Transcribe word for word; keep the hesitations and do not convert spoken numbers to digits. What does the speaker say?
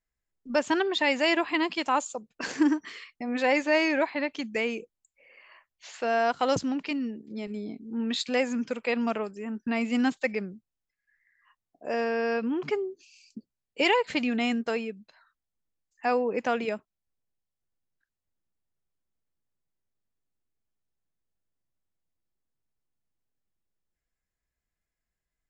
بس انا مش عايزاه يروح هناك يتعصب. يعني مش عايزاه يروح هناك يتضايق. فخلاص ممكن يعني مش لازم تركيا المرة دي، احنا عايزين نستجم. أه ممكن. ايه رأيك في اليونان طيب؟ او ايطاليا؟